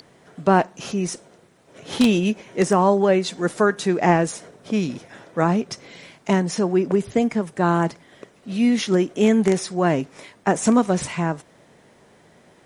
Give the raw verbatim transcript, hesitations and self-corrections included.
but he's he is always referred to as he, right? And so we, we think of God usually in this way. Uh, some of us have